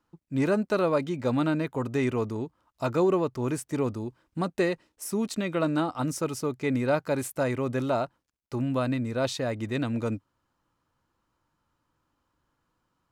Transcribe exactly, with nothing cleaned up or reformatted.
ನಿರಂತರವಾಗಿ ಗಮನನೇ ಕೊಡ್ದೇ ಇರೋದು, ಅಗೌರವ ತೋರಿಸ್ತಿರೋದು ಮತ್ತೆ ಸೂಚ್ನೆಗಳ್ನ ಅನ್ಸರ್ಸೋಕೆ ನಿರಾಕರಿಸ್ತಾ ಇರೋದೆಲ್ಲ ತುಂಬಾನೇ ನಿರಾಶೆ ಆಗಿದೆ ನಮ್ಗಂತೂ.